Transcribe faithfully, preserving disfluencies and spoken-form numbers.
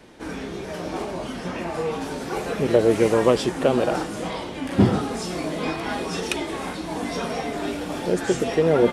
Ilagay się kamera. Este pequeño